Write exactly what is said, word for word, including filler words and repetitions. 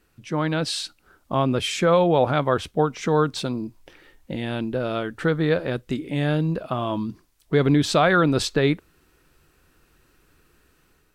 Join us on the show. We'll have our sports shorts and and uh, trivia at the end. Um, we have a new sire in the state.